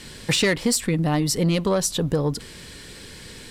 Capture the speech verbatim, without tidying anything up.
Our shared history and values enable us to build